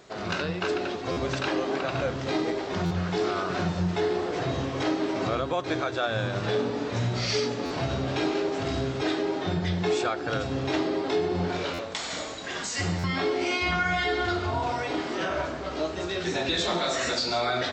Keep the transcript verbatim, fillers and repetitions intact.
Roboty chadzieje. Siakrę. Na pierwszą klasę zaczynałem.